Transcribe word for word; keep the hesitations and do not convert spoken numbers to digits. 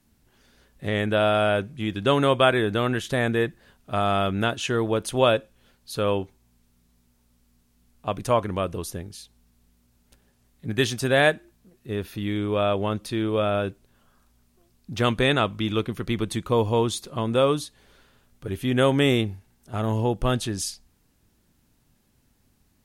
And uh, you either don't know about it or don't understand it. Uh, I'm not sure what's what. So I'll be talking about those things. In addition to that, if you uh, want to uh, jump in, I'll be looking for people to co-host on those. But if you know me, I don't hold punches.